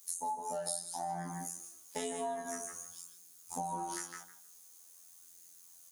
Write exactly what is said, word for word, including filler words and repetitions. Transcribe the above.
Focus on air. Four.